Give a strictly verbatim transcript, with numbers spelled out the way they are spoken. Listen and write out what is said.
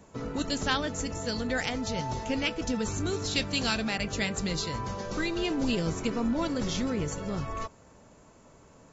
With a solid six-cylinder engine connected to a smooth shifting automatic transmission, premium wheels give a more luxurious look.